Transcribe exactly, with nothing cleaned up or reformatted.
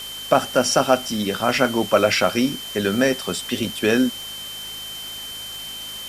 Parthasarathi Rajagopalachari est le maître spirituel